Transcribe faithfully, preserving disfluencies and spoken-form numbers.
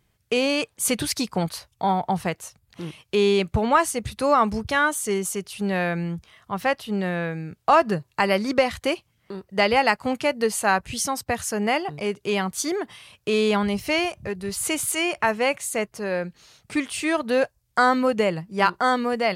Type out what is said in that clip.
et c'est tout ce qui compte, en, en fait. Mmh. Et pour moi, c'est plutôt un bouquin, c'est, c'est une, euh, en fait une euh, ode à la liberté mmh. d'aller à la conquête de sa puissance personnelle mmh. et, et intime, et en effet, euh, de cesser avec cette euh, culture de un modèle. Il y a mmh. un modèle.